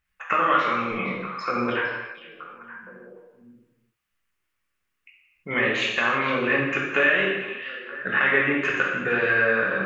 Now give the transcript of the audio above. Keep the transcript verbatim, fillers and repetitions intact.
محترم عشان عشان نلحق. ماشي يا عم، الهنت بتاعي الحاجة دي بتت... ب...